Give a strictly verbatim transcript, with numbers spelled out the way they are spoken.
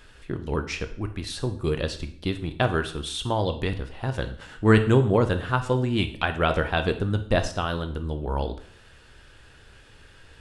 If your lordship would be so good as to give me ever so small a bit of heaven, were it no more than half a league, I'd rather have it than the best island in the world.